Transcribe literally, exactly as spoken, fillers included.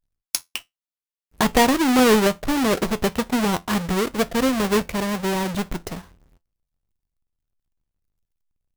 Ataaramu marauga kwĩna ũhotekeku wa andũ gũkorwo magĩikara thĩ ya Jupiter.